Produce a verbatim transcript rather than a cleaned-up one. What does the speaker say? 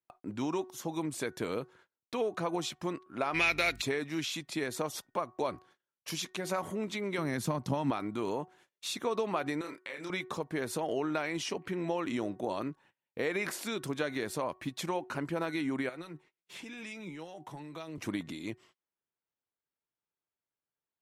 누룩 소금 세트, 또 가고 싶은 라마다 제주시티에서 숙박권, 주식회사 홍진경에서 더 만두, 식어도 맛있는 에누리 커피에서 온라인 쇼핑몰 이용권, 에릭스 도자기에서 빛으로 간편하게 요리하는 힐링요 건강조리기,